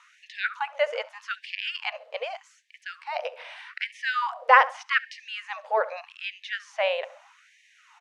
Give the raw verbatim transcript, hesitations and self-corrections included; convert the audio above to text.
talk like this, it's, it's okay, and it is. It's okay. And so that step to me is important in just saying,